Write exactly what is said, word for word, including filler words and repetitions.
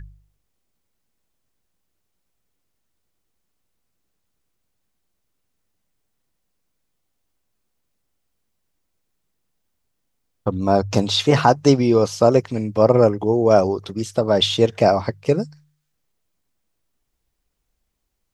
طب ما كانش في حد بيوصلك من بره لجوه او اتوبيس تبع الشركة او حاجة كده؟